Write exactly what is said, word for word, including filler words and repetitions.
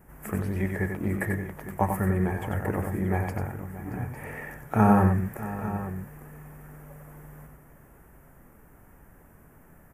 For instance, you could you could offer me metta, I could offer you metta. Um, um,